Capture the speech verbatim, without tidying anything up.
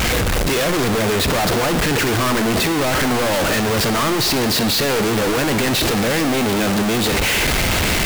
The Everly Brothers brought white country harmony to rock and roll, and with an honesty and sincerity that went against the very meaning of the music.